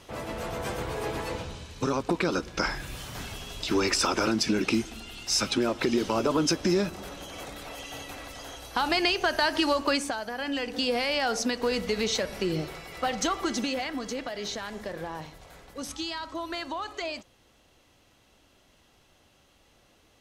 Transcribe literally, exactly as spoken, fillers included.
और आपको क्या लगता है कि वो एक साधारण सी लड़की सच में आपके लिए बाधा बन सकती है? हमें नहीं पता कि वो कोई साधारण लड़की है या उसमें कोई दिव्य शक्ति है, पर जो कुछ भी है मुझे परेशान कर रहा है। उसकी आंखों में वो तेज